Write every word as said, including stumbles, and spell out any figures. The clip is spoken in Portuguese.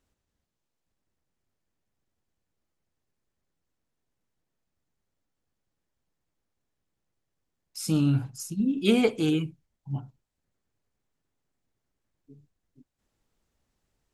Sim, sim, e, e.